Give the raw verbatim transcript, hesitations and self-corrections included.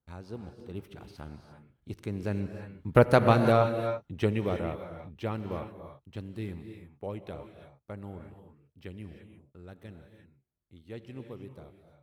لہذا مختلف چھِ آسان یِتھ کٔنۍ زن برتاباندھا جنیوارا جانوا جندیم پویٹا پنول جنیو لگن یجنوپویتا